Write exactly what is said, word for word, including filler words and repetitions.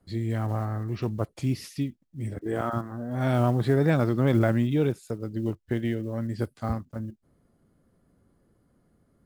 si chiama Lucio Battisti, italiano. Eh, la musica italiana secondo me la migliore è stata di quel periodo, anni settanta. Anni...